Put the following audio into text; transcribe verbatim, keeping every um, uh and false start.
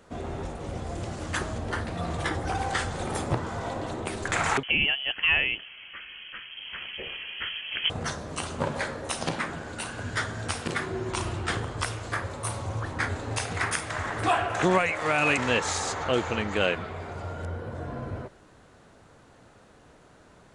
Great rally in this opening game.